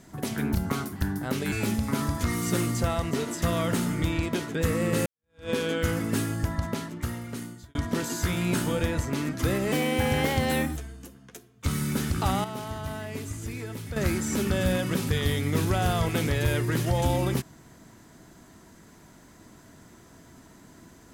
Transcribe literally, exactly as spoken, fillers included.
It's been and the sometimes it's hard for me to bear to perceive what isn't there. I see a face in everything around, in every wall and